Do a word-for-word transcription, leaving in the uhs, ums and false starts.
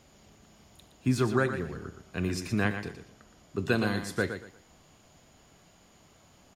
He's a regular, and he's connected. But then I expect...